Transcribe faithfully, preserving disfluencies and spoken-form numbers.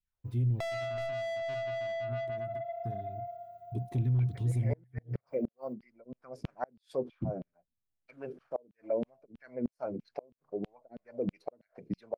دين والدتك مثلا بتطبخ، بتكلمك بتهزر معاك. في رمضان دي لو انت مثلا قاعد الصبح قبل الفطار دي، لو انت بتعمل مثلا الفطار وباباك قاعد جنبك بيتفرج على التلفزيون